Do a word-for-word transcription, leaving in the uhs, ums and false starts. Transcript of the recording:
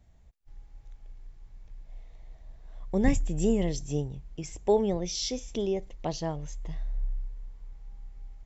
у насти день рождения и вспомнилось шесть лет пожалуйста